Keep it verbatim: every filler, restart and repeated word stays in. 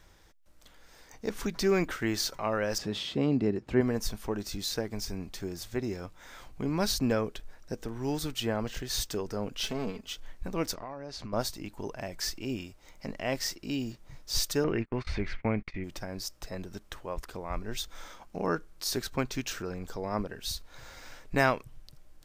If we do increase R S as Shane did at three minutes and forty-two seconds into his video, we must note that the rules of geometry still don't change. In other words, R S must equal X E, and X E still equals six point two times ten to the twelfth kilometers, or six point two trillion kilometers. Now,